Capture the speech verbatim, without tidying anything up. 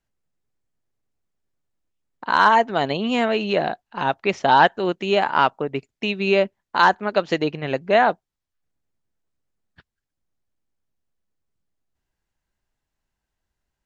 आत्मा नहीं है भैया। आपके साथ होती है, आपको दिखती भी है। आत्मा कब से देखने लग गए आप?